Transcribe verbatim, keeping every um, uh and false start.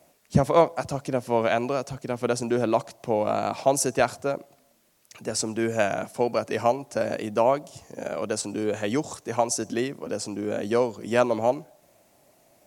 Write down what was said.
Kjære far, jeg takker deg for Endre, jeg takker deg for det som du har lagt på hans sitt hjerte, det som du har forberedt i han til i dag, og det som du har gjort i hans sitt liv, og det som du gjør gjennom han.